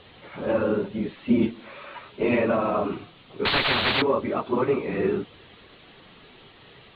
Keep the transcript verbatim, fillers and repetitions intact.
as you see. And um, the second video I'll be uploading is